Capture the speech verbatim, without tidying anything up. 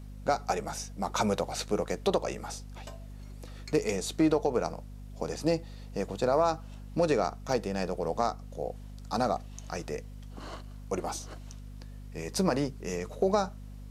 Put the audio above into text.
があります。まあ、カムとかスプロケットとか言います。はい、で、えー、スピードコブラの方ですね。えー、こちらは文字が書いていないところがこう穴が開いております。えー、つまり、えー、ここが